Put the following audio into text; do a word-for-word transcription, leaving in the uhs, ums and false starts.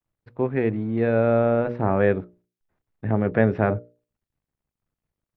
Escogerías, a ver, déjame pensar.